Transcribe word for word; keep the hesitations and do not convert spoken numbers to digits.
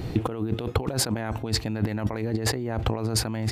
करोगे तो थोड़ा समय आपको इसके अंदर देना पड़ेगा। जैसे ही आप थोड़ा सा समय